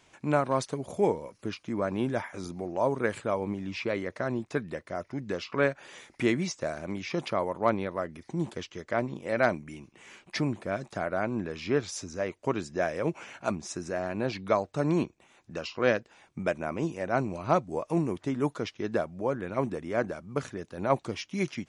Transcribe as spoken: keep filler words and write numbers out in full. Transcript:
ناڕاستەوخۆ پشتیوانی لە حزب الله و ڕێکخراوە میلیشیاییەکانی تر دەکات و دەشڕێ پێویستە هەمیشە چاوەڕوانی ڕاگرتنی کەشتیەکانی ئێران بین، چونکە تاران لە ژێر سزای قورسدایە و ئەم سزایانەش گاڵتە نین. دەشڵێت بەرنامەی ئێران وەها بووە ئەو نەوتەی لەو کەشتیەدا بووە لە ناو دەریادا بخرێتە ناو کەشتیەکی